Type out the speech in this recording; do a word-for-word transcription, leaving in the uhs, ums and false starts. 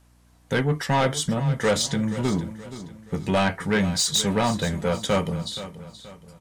They were tribesmen dressed in blue, with black rings surrounding their turbans.